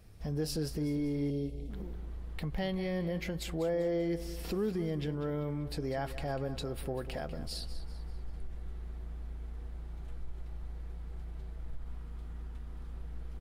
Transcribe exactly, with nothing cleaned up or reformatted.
And this is the companion entranceway through the engine room to the aft cabin to the forward cabins.